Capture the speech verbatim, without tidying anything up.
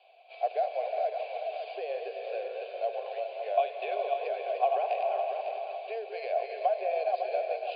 I've got one. I said I want to read you guys. Oh, you do? Yeah, all right. Dear Big Al, my dad said I think